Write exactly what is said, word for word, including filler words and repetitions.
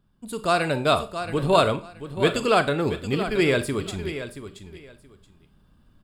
కారణంగా బుధవారం వెతుకులాటను నిలిపివేయాల్సి వచ్చింది.